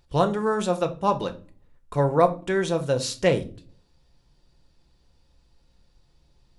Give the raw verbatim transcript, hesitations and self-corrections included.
plunderers of the public, corrupters of the state.